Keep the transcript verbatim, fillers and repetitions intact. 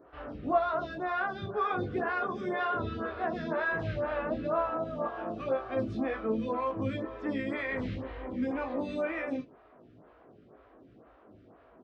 وانا بقى وياك وبتي من وين